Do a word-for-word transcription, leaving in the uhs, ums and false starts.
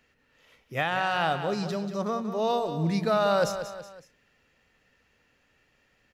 야, 뭐 이 정도면 뭐 우리가